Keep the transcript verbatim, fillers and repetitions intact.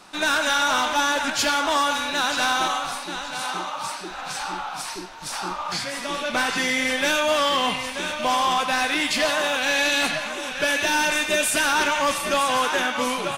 لنا قد کمان لنا مدینه و مادری که به درد سر افتاده بود